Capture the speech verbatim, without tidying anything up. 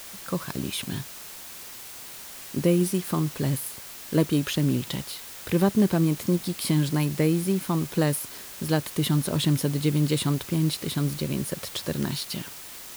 Kochaliśmy. Daisy von Pless. Lepiej przemilczeć. Prywatne pamiętniki księżnej Daisy von Pless z lat tysiąc osiemset dziewięćdziesiąt pięć do tysiąc dziewięćset czternaście.